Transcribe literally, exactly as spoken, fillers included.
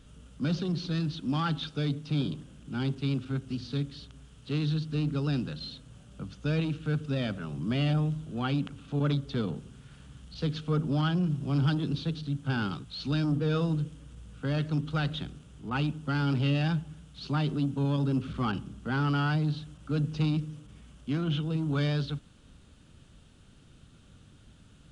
Missing since March thirteenth, nineteen fifty-six, Jesus D. Galindez of thirty-fifth Avenue, male, white, forty-two. Six foot one, one hundred sixty pounds, slim build, fair complexion, light brown hair, slightly bald in front, brown eyes, good teeth, usually wears a